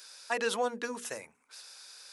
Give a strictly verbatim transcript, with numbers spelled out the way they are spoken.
Why does one do things?